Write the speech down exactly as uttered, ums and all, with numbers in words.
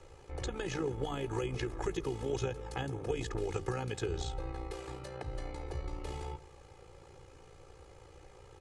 to measure a wide range of critical water and wastewater parameters.